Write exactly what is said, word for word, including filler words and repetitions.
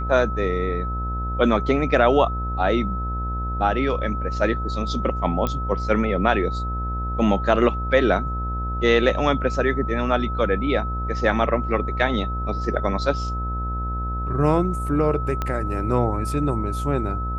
de, bueno, aquí en Nicaragua hay varios empresarios que son súper famosos por ser millonarios, como Carlos Pela, que él es un empresario que tiene una licorería que se llama Ron Flor de Caña. No sé si la conoces. Ron Flor de Caña, no, ese no me suena.